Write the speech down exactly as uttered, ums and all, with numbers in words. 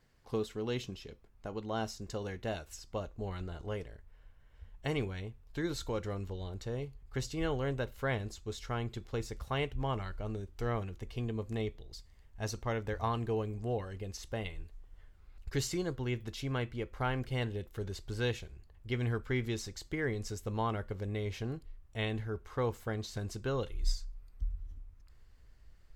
close relationship that would last until their deaths, but more on that later. Anyway, through the Squadron Volante, Christina learned that France was trying to place a client monarch on the throne of the Kingdom of Naples as a part of their ongoing war against Spain. Christina believed that she might be a prime candidate for this position, given her previous experience as the monarch of a nation and her pro-French sensibilities.